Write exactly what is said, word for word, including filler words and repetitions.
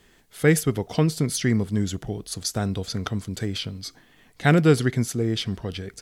Faced with a constant stream of news reports of standoffs and confrontations, Canada's reconciliation project